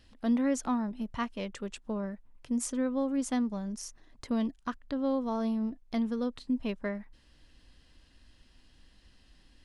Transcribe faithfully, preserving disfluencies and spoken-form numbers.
under his arm a package which bore considerable resemblance to an octavo volume enveloped in paper.